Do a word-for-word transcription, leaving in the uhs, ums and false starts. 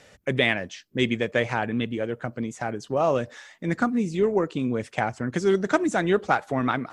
advantage maybe that they had and maybe other companies had as well. And the companies you're working with, Catherine, because the companies on your platform, I'm